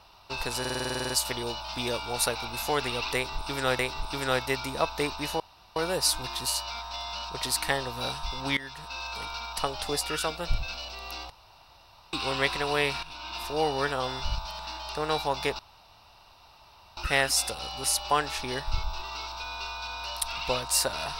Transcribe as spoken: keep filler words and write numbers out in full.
because this video will be up most likely before the update, even though I did, even though I did the update before this, which is which is kind of a weird like tongue twist or something. We're making our way forward. Um, don't know if I'll get past uh, the sponge here, but uh,